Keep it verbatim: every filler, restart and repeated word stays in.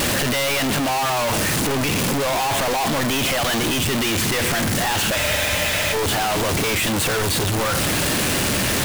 Today and tomorrow we'll, get, we'll offer a lot more detail into each of these different aspects, how location services work.